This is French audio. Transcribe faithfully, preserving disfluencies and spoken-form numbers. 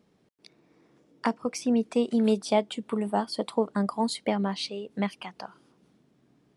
À proximité immédiate du boulevard se trouve un grand supermarché Mercator.